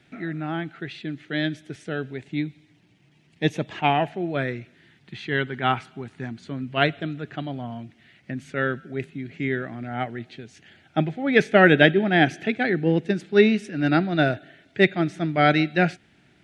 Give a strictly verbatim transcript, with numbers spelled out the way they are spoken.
your non-Christian friends to serve with you. It's a powerful way to share the gospel with them. So invite them to come along and serve with you here on our outreaches. Um, before we get started, I do want to ask, take out your bulletins, please, and then I'm going to pick on somebody. Dustin.